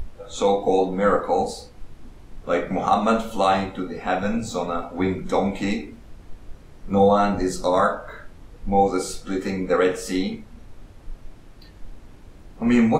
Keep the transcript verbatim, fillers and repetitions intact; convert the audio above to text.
so-called miracles, like Muhammad flying to the heavens on a winged donkey, Noah and his ark, Moses splitting the Red Sea. I mean, what